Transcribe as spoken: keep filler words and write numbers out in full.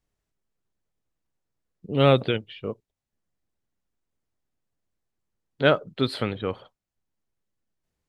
Ja, denke ich auch. Ja, das finde ich auch.